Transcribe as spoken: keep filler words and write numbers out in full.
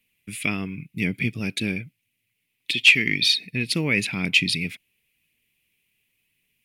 um, you know, people had to to choose, and it's always hard choosing. If